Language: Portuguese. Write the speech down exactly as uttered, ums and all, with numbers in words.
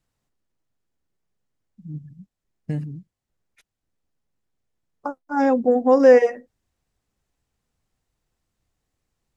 Uhum. Uhum. Ah, é um bom rolê.